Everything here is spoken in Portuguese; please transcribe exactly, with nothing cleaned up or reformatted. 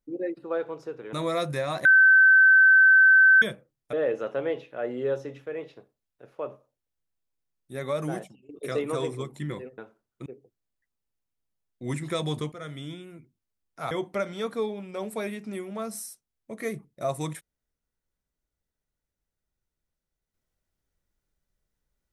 E aí isso vai acontecer, tá O ligado? namorado dela é. É, exatamente. Aí ia ser diferente, né? É foda. E agora o Ah, último que esse ela, aí que não ela tem usou como. aqui, Esse aí meu. não tem como. O último que ela botou pra mim. Ah, eu, pra mim é o que eu não faria de jeito nenhum, mas. Ok. Ela falou que, tipo,